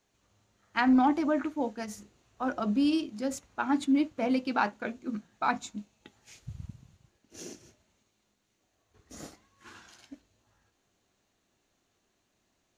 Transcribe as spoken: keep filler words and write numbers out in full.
I am not able to focus. और अभी just पाँच मिनट पहले की बात करती हूँ, पाँच मिनट।